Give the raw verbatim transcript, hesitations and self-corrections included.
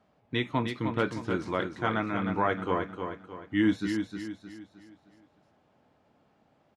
Nikon's competitors like Canon and Ricoh use this.